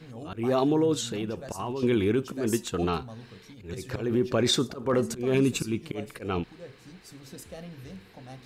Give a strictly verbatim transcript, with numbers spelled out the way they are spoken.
அறியாமலோ செய்த பாவங்கள் இருக்கும் என்று சொன்னால் எங்களை கழுவி பரிசுத்தப்படுத்துங்கன்னு சொல்லி கேட்க நாம்